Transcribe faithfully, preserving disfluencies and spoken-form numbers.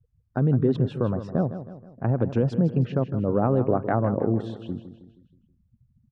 I'm in business for myself. I have a dressmaking shop in the Raleigh block out on O Street.